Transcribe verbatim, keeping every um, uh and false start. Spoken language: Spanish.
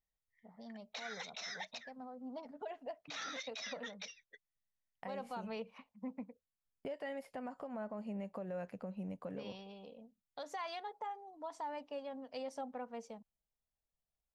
La ginecóloga, pero sé que mejor ginecóloga que ginecóloga. Ay, Bueno, para sí. mí. Yo también me siento más cómoda con ginecóloga que con ginecólogo. Sí. O sea, ellos no están, vos sabés que ellos, ellos son profesionales.